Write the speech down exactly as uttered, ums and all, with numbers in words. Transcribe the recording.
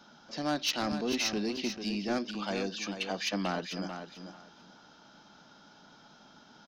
من چند باری شده که دیدم تو حیاطشون کفش مرجونه.